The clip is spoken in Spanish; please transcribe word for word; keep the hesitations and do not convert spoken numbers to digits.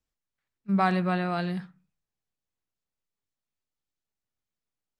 Vale, vale, vale.